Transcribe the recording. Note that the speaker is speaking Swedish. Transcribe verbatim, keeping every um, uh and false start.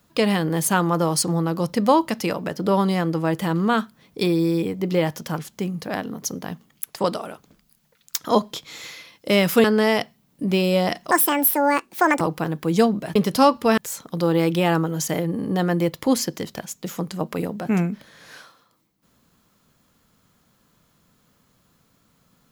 henne samma dag som hon har gått tillbaka till jobbet. Och då har hon ju ändå varit hemma i, det blir ett och ett halvt dygn tror jag, eller något sånt där. Två dagar då. Och eh, får henne det... Och sen så får man tag på henne på jobbet. Inte tag på henne. Och då reagerar man och säger, nej men det är ett positivt test. Du får inte vara på jobbet. Mm.